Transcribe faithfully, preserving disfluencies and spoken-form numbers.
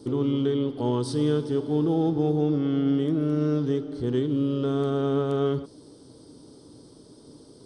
للقاسية قلوبهم من ذكر الله